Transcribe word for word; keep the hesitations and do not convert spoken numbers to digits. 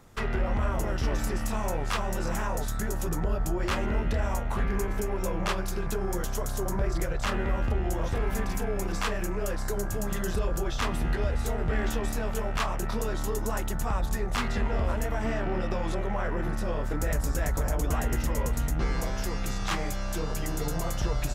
Creeping on my where trust is tall, tall as a house, built for the mud, boy, ain't no doubt. Creeping in four low, mud to the doors, truck so amazing, gotta turn it on fours. Going fifty-four with a set of nuts, going pull yours up, boy, show some guts. Don't embarrass yourself, don't pop the clutch, look like your pops didn't teach enough. I never had one of those, Uncle Mike ripping tough, and that's exactly how we like the truck. You know my truck is jacked up, you know my truck is